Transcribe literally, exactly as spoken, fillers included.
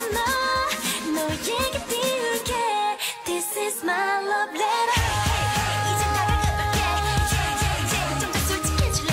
너에게 띄울게 This is my love letter.